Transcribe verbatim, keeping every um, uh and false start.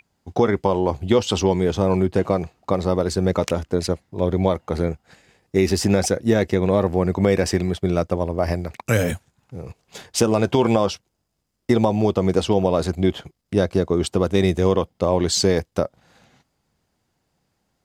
koripallo, jossa Suomi on saanut nyt ekan kansainvälisen megatähtensä Lauri Markkasen. Ei se sinänsä jääkiekon arvoa niin kuin meidän silmissä millään tavalla vähennä. Ei. Joo. Sellainen turnaus ilman muuta, mitä suomalaiset nyt jääkiekoystävät eniten odottaa, olisi se, että